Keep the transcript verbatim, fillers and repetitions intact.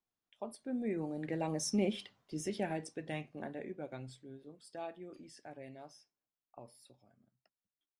Trotz Bemühungen gelang es nicht, die Sicherheitsbedenken an der Übergangslösung Stadio Is Arenas auszuräumen.